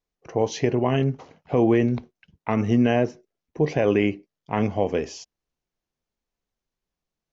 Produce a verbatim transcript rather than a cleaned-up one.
Rhoshirwaun, Hywyn, Anhunedd, Pwllheli, Anghofus.